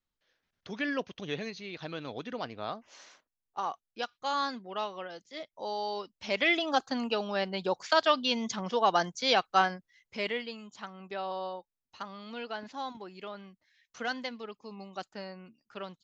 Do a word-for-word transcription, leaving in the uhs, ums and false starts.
독일로 보통 여행지 가면은 어디로 많이 가? 아, 약간 뭐라 그래야지? 어, 베를린 같은 경우에는 역사적인 장소가 많지? 약간 베를린 장벽, 박물관 섬, 뭐 이런 브란덴부르크 문 같은 그런